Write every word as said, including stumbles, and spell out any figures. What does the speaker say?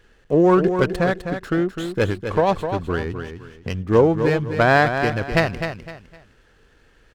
Ord attacked the troops that had crossed the bridge and drove them back in a panic.